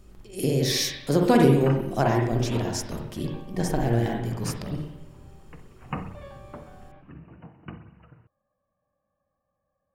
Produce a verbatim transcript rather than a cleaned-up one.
és azok nagyon jó arányban csíráztak ki, de aztán előajándékoztam.